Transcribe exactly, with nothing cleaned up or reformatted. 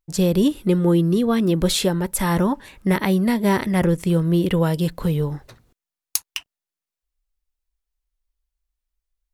Njeri nĩ mũini wa nyĩmbo cia mataro na ainaga na rũthiomi rwa Gĩkũyũ.